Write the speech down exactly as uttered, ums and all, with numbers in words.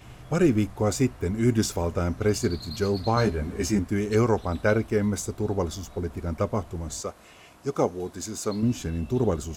Pari viikkoa sitten Yhdysvaltain presidentti Joe Biden esiintyi Euroopan tärkeimmässä turvallisuuspolitiikan tapahtumassa, jokavuotisessa Münchenin turvallisuus